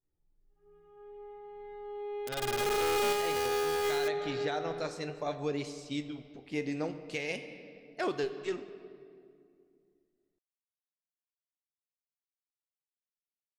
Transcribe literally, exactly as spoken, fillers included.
Uhum. Um cara que já não tá sendo favorecido porque ele não quer é o Danilo.